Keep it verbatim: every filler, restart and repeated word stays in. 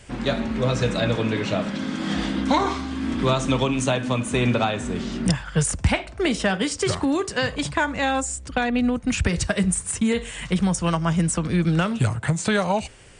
Ja, du hast jetzt eine Runde geschafft. Huh? Du hast eine Rundenzeit von zehn dreißig. Ja, Respekt, Micha, richtig ja. gut. Ich kam erst drei Minuten später ins Ziel. Ich muss wohl noch mal hin zum Üben, ne? Ja, kannst du ja auch.